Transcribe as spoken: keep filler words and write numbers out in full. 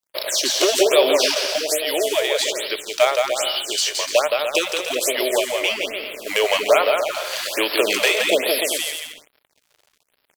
Se o povo gaúcho confiou a estes deputados este mandato, tanto confiou a mim o meu mandato, eu também confio